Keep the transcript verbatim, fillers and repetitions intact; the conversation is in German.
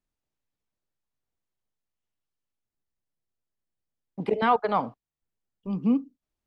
Genau, genau. Mhm.